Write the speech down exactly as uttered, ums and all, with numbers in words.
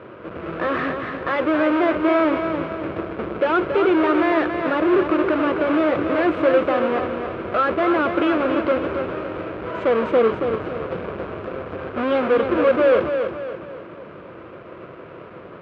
அது வந்து டாக்டர் இல்லாம மருந்து கொடுக்க மாட்டேன்னு நான் சொல்லிட்டாங்க. அதான் நான் அப்படியே வந்துட்டேன். சரி சரி சரி நீ அங்க இருக்கும்போது